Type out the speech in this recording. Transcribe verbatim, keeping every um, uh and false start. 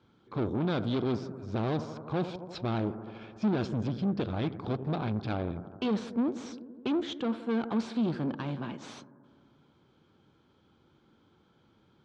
Coronavirus SARS CoV zwei. Sie lassen sich in drei Gruppen einteilen. Erstens Impfstoffe aus Vireneiweiß.